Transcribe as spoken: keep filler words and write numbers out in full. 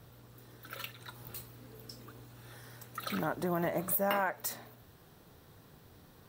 I'm not doing it exact.